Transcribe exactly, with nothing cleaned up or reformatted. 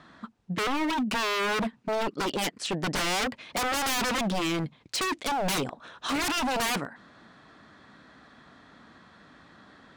"Very good," mutely answered the dog, and went at it again, tooth and nail, harder than ever.